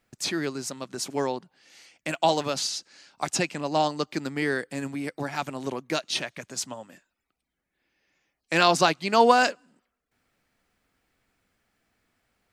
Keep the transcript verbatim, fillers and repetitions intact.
materialism of this world. And all of us are taking a long look in the mirror, and we, we're having a little gut check at this moment. And I was like, you know what?